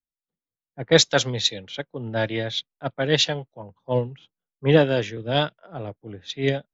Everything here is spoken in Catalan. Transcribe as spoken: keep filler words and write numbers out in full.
Aquestes missions secundàries apareixen quan Holmes mira d'ajudar a la policia